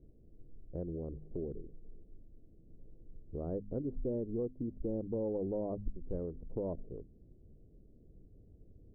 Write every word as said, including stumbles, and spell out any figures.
and one forty. Right? Understand Yorkis Gamboa lost to Terence Crawford.